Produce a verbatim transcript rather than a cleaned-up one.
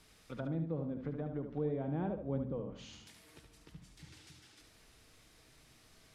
Departamentos donde el Frente Amplio puede ganar o en todos.